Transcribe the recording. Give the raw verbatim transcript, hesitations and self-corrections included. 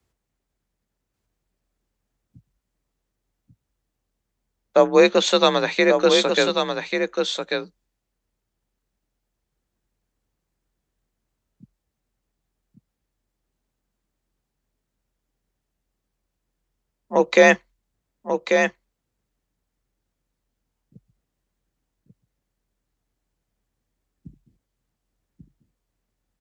طب وايه قصتها؟ ما تحكي لي طب وايه القصة كده. قصتها؟ ما تحكي لي القصة كده. اوكي. اوكي.